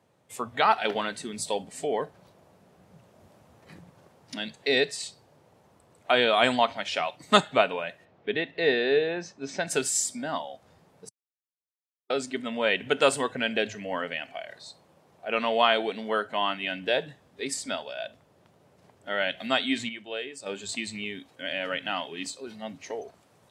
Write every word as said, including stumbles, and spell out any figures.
forgot I wanted to install before. And it's... I, I unlocked my shout, by the way. But it is the sense of smell. It does give them away, but doesn't work on undead Dremora vampires. I don't know why it wouldn't work on the undead. They smell bad. Alright, I'm not using you, Blaze. I was just using you uh, right now, at least. Oh, there's another troll.